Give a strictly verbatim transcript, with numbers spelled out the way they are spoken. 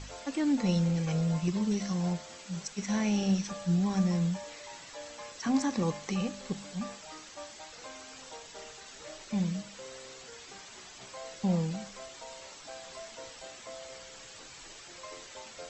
파견돼 있는 아니면 미국에서 지사에서 근무하는 상사들 어때? 보통? 응. 어.